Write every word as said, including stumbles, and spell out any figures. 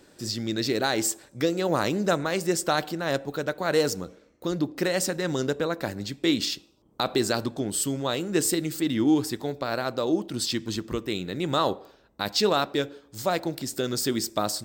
de Minas Gerais ganham ainda mais destaque na época da quaresma, quando cresce a demanda pela carne de peixe. Apesar do consumo ainda ser inferior se comparado a outros tipos de proteína animal, a tilápia vai conquistando seu espaço